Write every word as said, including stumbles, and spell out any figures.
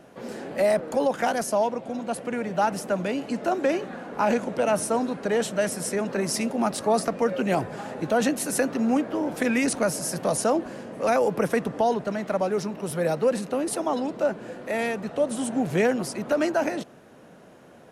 é, colocar essa obra como das prioridades também, e também a recuperação do trecho da S C cento e trinta e cinco Matos Costa Porto União. Então a gente se sente muito feliz com essa situação. O prefeito Paulo também trabalhou junto com os vereadores, então isso é uma luta é, de todos os governos e também da região.